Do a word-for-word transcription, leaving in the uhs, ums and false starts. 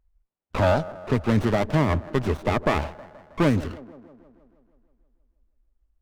Call, click Grainger dot com, or just stop by. Grainger.